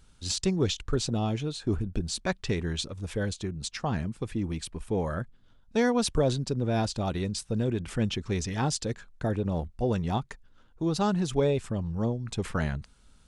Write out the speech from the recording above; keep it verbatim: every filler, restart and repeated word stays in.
distinguished personages who had been spectators of the fair student's triumph a few weeks before, there was present in the vast audience the noted French ecclesiastic, Cardinal Polignac, who was on his way from Rome to France.